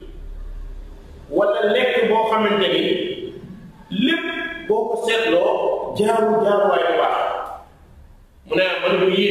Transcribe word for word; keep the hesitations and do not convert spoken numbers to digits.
wala lekk boo xamante ni lépp boo ko seetloo jaamu jaamuwaay bu baax mu ne man du